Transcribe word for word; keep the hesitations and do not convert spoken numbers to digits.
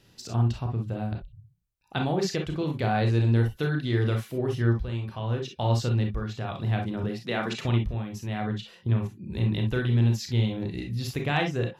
on top of that, I'm always skeptical of guys that in their third year, their fourth year of playing college, all of a sudden they burst out and they have, you know, they, they average twenty points and they average, you know, in, in thirty minutes a game. It, just the guys that